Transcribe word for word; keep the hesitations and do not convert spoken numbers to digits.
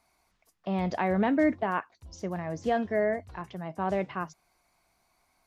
And I remembered back to when I was younger, after my father had passed,